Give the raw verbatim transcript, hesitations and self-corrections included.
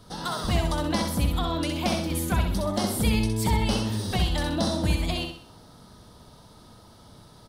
I built a massive army headed straight for the city.